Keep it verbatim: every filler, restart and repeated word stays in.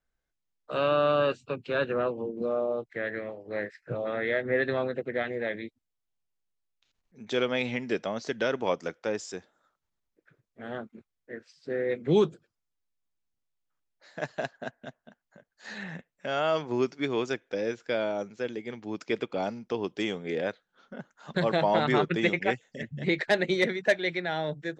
आ, इसका क्या जवाब होगा? क्या जवाब होगा इसका? यार मेरे दिमाग में तो कुछ आ नहीं रहा अभी। चलो मैं हिंट देता हूँ, इससे डर बहुत लगता है इससे। हाँ, इससे भूत। हाँ भूत भी हो सकता है इसका आंसर, लेकिन भूत के तो कान तो होते ही होंगे यार। और पाँव भी हाँ, होते ही देखा होंगे। देखा नहीं है अभी तक, लेकिन हाँ होते